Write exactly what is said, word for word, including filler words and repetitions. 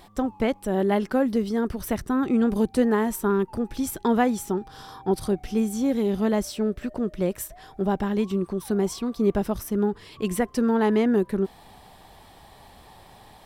tempête, l'alcool devient pour certains une ombre tenace, un complice envahissant. Entre plaisir et relations plus complexes, on va parler d'une consommation qui n'est pas forcément exactement la même que l'on...